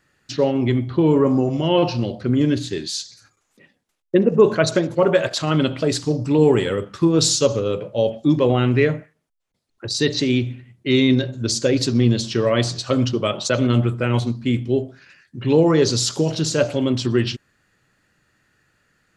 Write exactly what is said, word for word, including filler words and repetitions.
strong in poorer, more marginal communities. In the book, I spent quite a bit of time in a place called Gloria, a poor suburb of Uberlandia, a city in the state of Minas Gerais. It's home to about seven hundred thousand people. Gloria is a squatter settlement originally.